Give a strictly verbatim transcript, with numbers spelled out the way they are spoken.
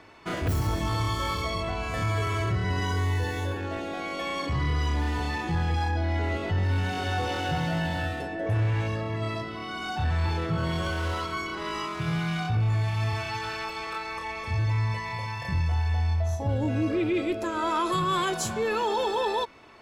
红雨大秋